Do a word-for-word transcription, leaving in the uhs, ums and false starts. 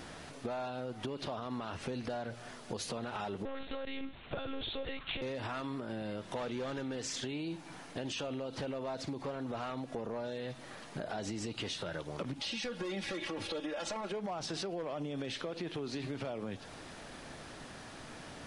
و دو تا هم محفل در استان البرز داریم که هم قاریان مصری انشالله تلاوت میکنن و هم قراء عزیز کشورمون. چی شد به این فکر افتادید؟ اصلا راجع به مؤسسه قرآنی مشکات یه توضیح میفرمایید.